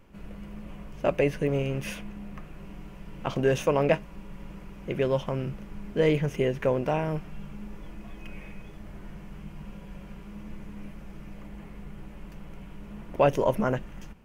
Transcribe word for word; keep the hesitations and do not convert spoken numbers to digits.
So that basically means I can do this for longer. If you look on there, you can see it's going down. Quite a lot of mana.